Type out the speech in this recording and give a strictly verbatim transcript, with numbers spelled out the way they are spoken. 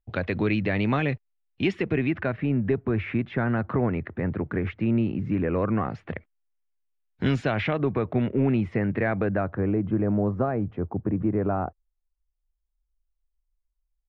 categorii de animale este privit ca fiind depășit și anacronic pentru creștinii zilelor noastre. Însă așa după cum unii se întreabă dacă legile mozaice cu privire la